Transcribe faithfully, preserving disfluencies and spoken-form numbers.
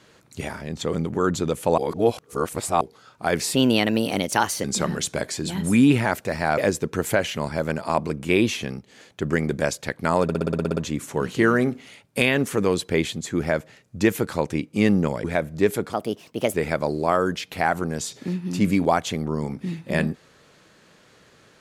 Yeah, and so in the words of the philosopher, I've seen the enemy and it's us. In some respects, is yes. we have to have, as the professional, have an obligation to bring the best technology for hearing and for those patients who have difficulty in noise, who have difficulty because they have a large, cavernous mm-hmm. T V watching room. Mm-hmm. And